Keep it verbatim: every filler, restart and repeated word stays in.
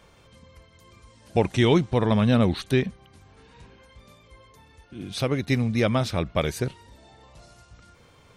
Porque hoy por la mañana usted sabe que tiene un día más, al parecer.